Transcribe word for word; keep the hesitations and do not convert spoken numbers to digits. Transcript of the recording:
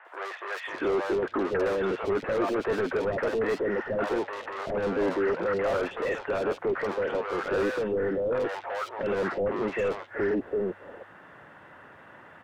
You'll see the cruising around the street, I was with a good cut it in the temple, and they do it in yards, it's not a station for help or station, you're low, and important just policing